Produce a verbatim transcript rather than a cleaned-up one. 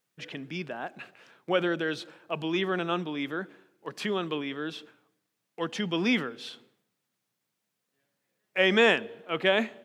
can be that, whether there's a believer and an unbeliever, or two unbelievers, or two believers. Amen, okay?